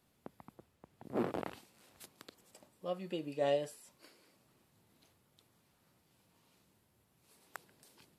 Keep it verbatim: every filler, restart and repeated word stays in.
Love you, baby guys.